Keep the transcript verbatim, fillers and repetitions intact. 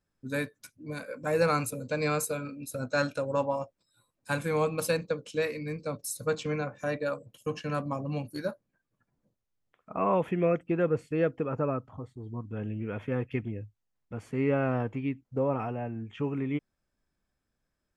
بداية ما- بعيدا عن سنة تانية مثلا سنة تالتة ورابعة، هل في مواد مثلا انت بتلاقي ان انت ما بتستفادش منها بحاجة او ما بتخرجش منها بمعلومة مفيدة؟ اه في مواد كده، بس هي بتبقى تبع التخصص برضه، يعني بيبقى فيها كيمياء، بس هي تيجي تدور على الشغل ليه